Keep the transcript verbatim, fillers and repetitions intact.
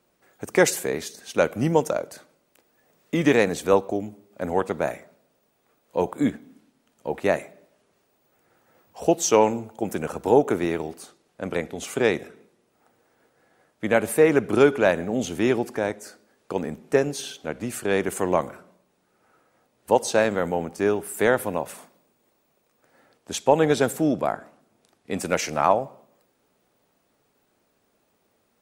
Het kerstfeest sluit niemand uit. Iedereen is welkom en hoort erbij. Ook u, ook jij. Gods Zoon komt in een gebroken wereld en brengt ons vrede. Wie naar de vele breuklijnen in onze wereld kijkt, kan intens naar die vrede verlangen. Wat zijn we er momenteel ver vanaf? De spanningen zijn voelbaar, internationaal,